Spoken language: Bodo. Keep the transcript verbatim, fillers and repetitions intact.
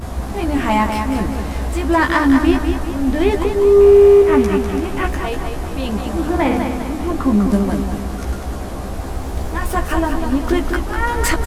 नायनो हायाखैमोन जेब्ला आं बे उन्दै उन्दैनि थाखाय बेंकिं होनायखौ नुदोंमोन आसा खालामनायनिख्रुइ गोबां